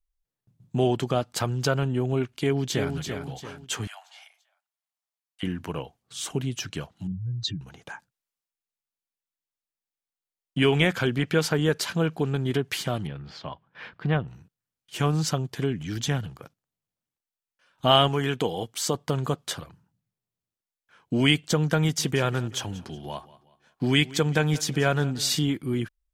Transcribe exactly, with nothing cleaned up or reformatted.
모두가 잠자는 용을 깨우지 않으려고 조용히 일부러 소리 죽여 묻는 질문이다. 용의 갈비뼈 사이에 창을 꽂는 일을 피하면서 그냥 현 상태를 유지하는 것, 아무 일도 없었던 것처럼 우익정당이 지배하는 정부와 우익정당이 지배하는 시의회,